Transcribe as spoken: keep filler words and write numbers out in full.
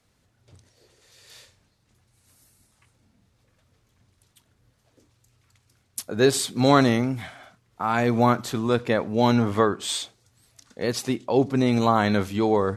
This morning, I want to look at one verse. It's the opening line of your